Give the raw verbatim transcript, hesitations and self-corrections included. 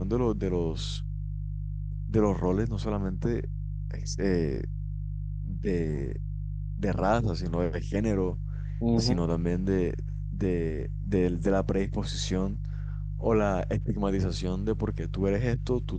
de los, de los, de los roles, no solamente es, eh, de, de raza, sino de género, Ujú. sino también de, de, de, de la predisposición o la estigmatización de porque tú eres esto, tú